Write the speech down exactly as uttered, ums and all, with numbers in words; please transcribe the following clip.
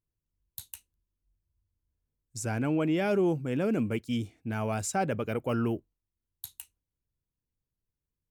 Zanen wani yaro mai launin baƙi na wasa da baƙar ƙwallo.